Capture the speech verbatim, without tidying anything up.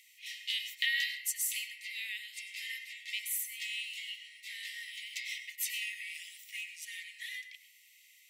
to see the world, but I'm missing material things are not